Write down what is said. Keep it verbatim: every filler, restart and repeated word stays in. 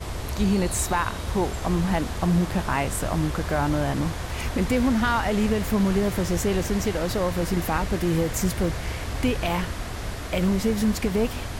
give hende et svar på, om, han, om hun kan rejse, om hun kan gøre noget andet. Men det, hun har alligevel formuleret for sig selv, og sådan set også over for sin far på det her tidspunkt, det er, at hun, hvis hun skal væk